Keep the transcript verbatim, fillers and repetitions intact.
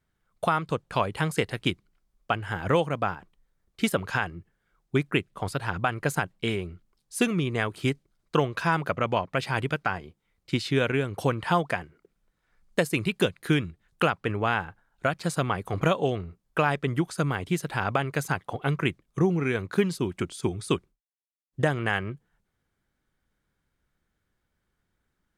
ความถดถอยทางเศรษฐกิจปัญหาโรคระบาดที่สำคัญวิกฤตของสถาบันกษัตริย์เองซึ่งมีแนวคิดตรงข้ามกับระบอบประชาธิปไตยที่เชื่อเรื่องคนเท่ากันแต่สิ่งที่เกิดขึ้นกลับเป็นว่ารัชสมัยของพระองค์กลายเป็นยุคสมัยที่สถาบันกษัตริย์ของอังกฤษรุ่งเรืองขึ้นสู่จุดสูงสุดดังนั้น